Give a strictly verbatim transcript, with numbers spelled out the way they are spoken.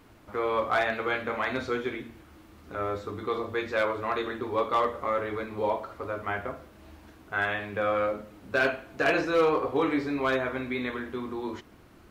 So I underwent a minor surgery, uh, so because of which I was not able to work out or even walk for that matter, and uh, that that is the whole reason why I haven't been able to do